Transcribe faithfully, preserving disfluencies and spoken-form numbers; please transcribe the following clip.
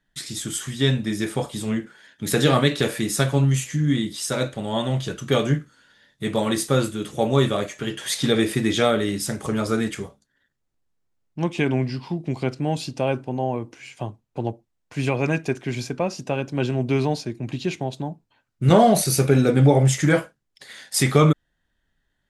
qu'ils se souviennent des efforts qu'ils ont eus. Donc c'est-à-dire un mec qui a fait cinq ans de muscu et qui s'arrête pendant un an, qui a tout perdu, et ben en l'espace de trois mois, il va récupérer tout ce qu'il avait fait déjà les cinq premières années, tu vois. Ok, donc du coup, concrètement, si t'arrêtes pendant, euh, plus, enfin, pendant plusieurs années, peut-être que je sais pas, si t'arrêtes, imaginons deux ans, c'est compliqué, je pense, non? Non, ça s'appelle la mémoire musculaire. C'est comme